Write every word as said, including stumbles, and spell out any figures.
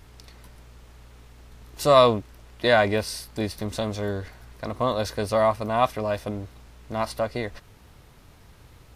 So, yeah, I guess these tombstones are kind of pointless because they're off in the afterlife and not stuck here.